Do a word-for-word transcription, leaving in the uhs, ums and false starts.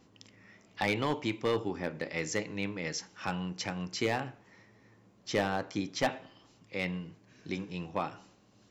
I know people who have the exact name as Hang Chang Chieh, Chia Tee Chiak, and Linn In Hua.